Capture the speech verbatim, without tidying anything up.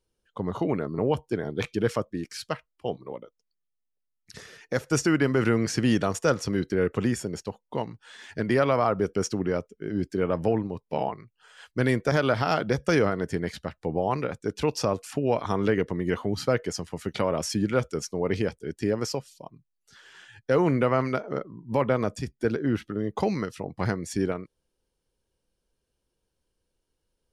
konventionen. Men återigen, räcker det för att bli expert på området? Efter studien blev Rung civilanställd som utredare polisen i Stockholm. En del av arbetet bestod i att utreda våld mot barn. Men inte heller här, detta gör henne till en expert på barnrätt. Det är trots allt få handläggare på Migrationsverket som får förklara asylrättens snårigheter i tv-soffan. Jag undrar vem, var denna titel ursprungligen kommer ifrån på hemsidan.